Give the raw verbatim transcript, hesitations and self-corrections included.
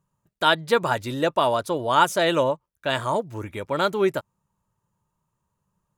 ताज्ज्या भाजिल्ल्या पावाचो वास आयलो काय हांव भुरगेपणांत वयतां.